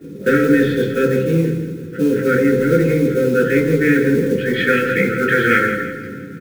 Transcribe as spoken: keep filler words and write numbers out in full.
Daarom is de strategie voor vereenvoudiging van de regelgeving op zichzelf geen goede zaak.